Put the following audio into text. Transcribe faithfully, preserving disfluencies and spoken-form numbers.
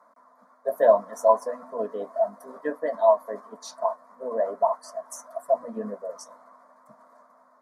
The film is also included on two different Alfred Hitchcock Blu-ray box sets from Universal.